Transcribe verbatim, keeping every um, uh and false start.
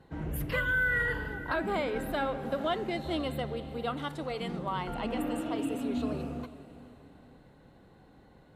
Okay, so the one good thing is that we, we don't have to wait in lines. I guess this place is usually